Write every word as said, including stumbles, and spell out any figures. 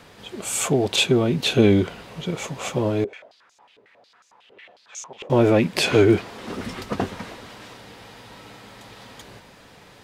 four two eight two. Was it four five? four five eight two.